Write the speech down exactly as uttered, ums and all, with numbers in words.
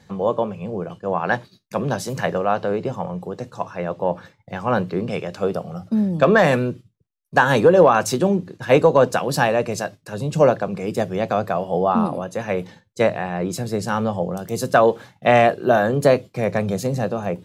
冇一個明顯回落嘅話咧，咁頭先提到啦，對於啲航運股的確係有個誒、呃、可能短期嘅推動咯。嗯。咁誒、呃，但係如果你話始終喺嗰個走勢咧，其實頭先粗略撳幾隻，譬如一九一九好啊，嗯、或者係即係誒二三四三都好啦。其實就誒兩隻其實近期升勢都係